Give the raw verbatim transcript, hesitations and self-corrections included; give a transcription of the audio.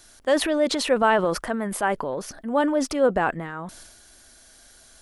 Those religious revivals come in cycles, and one was due about now.